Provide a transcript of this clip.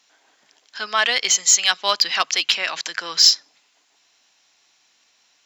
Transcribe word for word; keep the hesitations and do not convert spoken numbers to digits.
Her mother is in Singapore to help take care of the girls.